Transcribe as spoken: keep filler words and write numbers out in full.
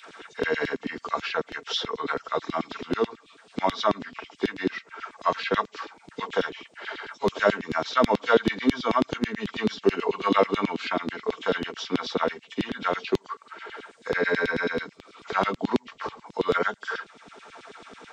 e, büyük ahşap yapısı olarak adlandırılıyor. Muazzam büyüklükte bir ahşap otel. Otel binası. Ama otel dediğiniz zaman tabii bildiğimiz böyle odalardan oluşan bir otel yapısına sahip değil. Daha çok e, daha grup olarak